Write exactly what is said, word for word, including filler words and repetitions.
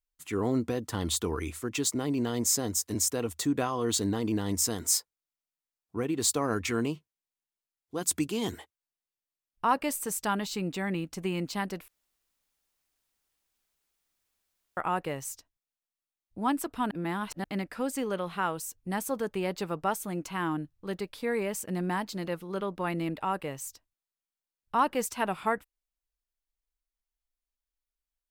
your own bedtime story for just ninety-nine cents instead of two dollars and ninety-nine cents. Ready to start our journey? Let's begin. August's astonishing journey to the enchanted for August. Once upon a time, in a cozy little house nestled at the edge of a bustling town, lived a curious and imaginative little boy named August. August had a heart